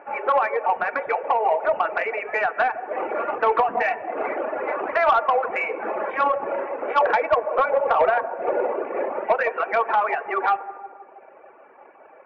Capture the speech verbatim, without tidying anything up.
見到話要同埋咩擁抱黃毓民理念嘅人咧，做割席，即係話到時要要啟動唔該公投咧，我哋唔能夠靠人，要靠。